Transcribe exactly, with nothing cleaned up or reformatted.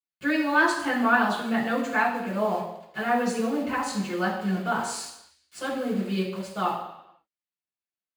During the last ten miles, we met no traffic at all, and I was the only passenger left in the bus. Suddenly, the vehicle stopped.